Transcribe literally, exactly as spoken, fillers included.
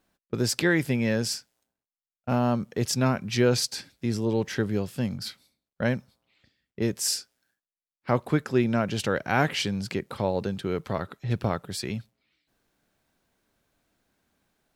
But the scary thing is, um, it's not just these little trivial things, right? It's how quickly not just our actions get called into hypocrisy,